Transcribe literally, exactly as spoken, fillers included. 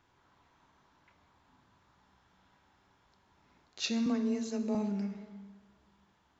чем они забавны